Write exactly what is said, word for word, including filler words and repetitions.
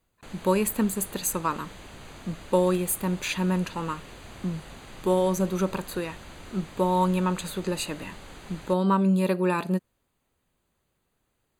bo jestem zestresowana, bo jestem przemęczona, bo za dużo pracuję, bo nie mam czasu dla siebie, bo mam nieregularny